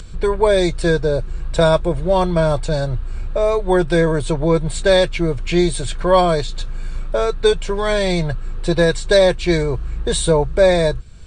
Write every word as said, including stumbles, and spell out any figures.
their way to the top of one mountain uh, where there is a wooden statue of Jesus Christ. Uh, the terrain to that statue is so bad